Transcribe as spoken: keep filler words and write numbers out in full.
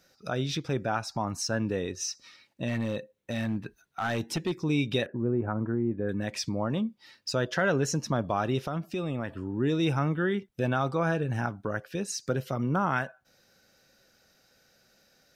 I usually play basketball on Sundays, and it and I typically get really hungry the next morning. So I try to listen to my body. If I'm feeling like really hungry, then I'll go ahead and have breakfast. But if I'm not,